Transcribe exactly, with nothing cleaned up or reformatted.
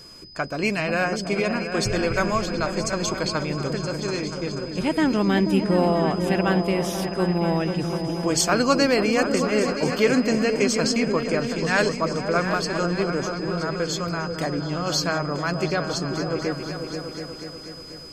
Catalina era esquiviana, pues celebramos la fecha de su casamiento, el trece de diciembre. ¿Era tan romántico Cervantes como el Quijote? Pues algo debería tener, o quiero entender que es así, porque al final, cuando plasmas en los libros una persona cariñosa, romántica, pues entiendo que